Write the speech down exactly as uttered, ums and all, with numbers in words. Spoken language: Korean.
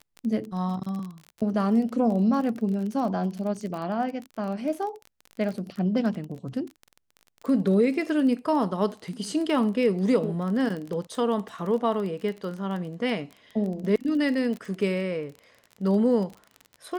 근데 아, 어, 나는 그런 엄마를 보면서 난 저러지 말아야겠다 해서 내가 좀 반대가 된 거거든. 그 너 얘기 들으니까 나도 되게 신기한 게 우리 어, 엄마는 너처럼 바로바로 얘기했던 사람인데 어, 내 눈에는 그게 너무